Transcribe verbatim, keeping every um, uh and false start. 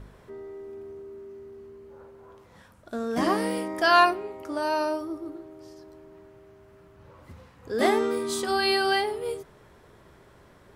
Well, I come close. Let me show you everything.